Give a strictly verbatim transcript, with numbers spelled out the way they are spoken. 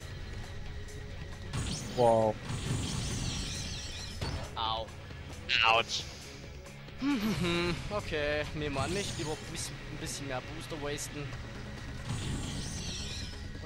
Whoa. Ow. Ouch. Okay, nehmen wir an nicht. Lieber ein bisschen mehr Booster wasten.